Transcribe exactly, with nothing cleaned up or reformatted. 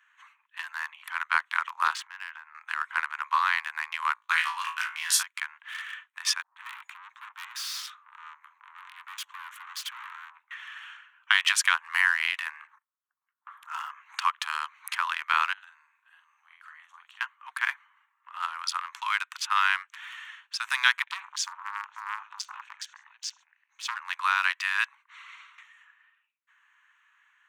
And then he kind of backed out at the last minute, and they were kind of in a bind, and they knew I'd play a little bit of music, and they said, hey, can you play bass? Um, a bass player for us too. I had just gotten married, and um, talked to Kelly about it, and, and we agreed, like, yeah, okay. Uh, I was unemployed at the time. It's a thing I could do, so uh, that's an experience. Certainly glad I did.